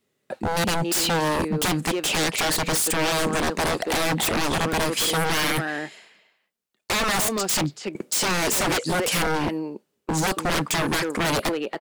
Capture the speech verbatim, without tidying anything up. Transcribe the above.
needing to give the characters of the story a little bit of edge or a little bit of humor, almost to, to, to so that you can look more directly at